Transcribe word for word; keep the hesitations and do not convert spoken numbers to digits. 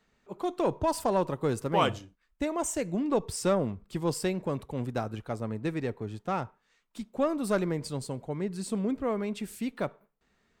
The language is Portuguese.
Ô, Cotô, posso falar outra coisa também? Pode. Tem uma segunda opção que você, enquanto convidado de casamento, deveria cogitar, que quando os alimentos não são comidos, isso muito provavelmente fica